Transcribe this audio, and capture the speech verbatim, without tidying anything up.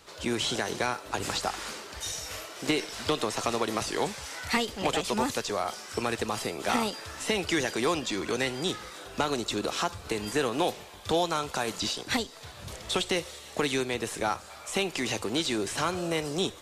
いう被害がありました。でどんどん遡りますよ。はい、もうちょっと僕たちは生まれてませんが、はい、せんきゅうひゃくよんじゅうよねんにマグニチュード はってんゼロ の東南海地震、はい、そしてこれ有名ですがせんきゅうひゃくにじゅうさんねんに